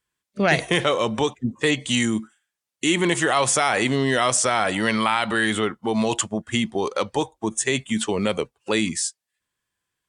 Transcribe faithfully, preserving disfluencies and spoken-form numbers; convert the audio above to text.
Right. You know, a book can take you, even if you're outside, even when you're outside, you're in libraries with, with multiple people, a book will take you to another place.